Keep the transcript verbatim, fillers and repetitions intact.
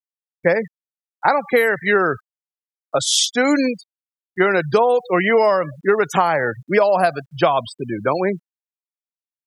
Okay? I don't care if you're a student, you're an adult, or you are, you're retired. We all have jobs to do, don't we?